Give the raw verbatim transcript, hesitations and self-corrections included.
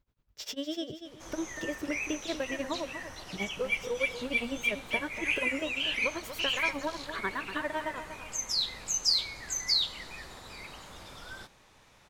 छी! तुम किस मिट्टी के बने हो? मैं तो सोच भी नहीं सकता कि तुमने वह सड़ा हुआ खाना खा डाला।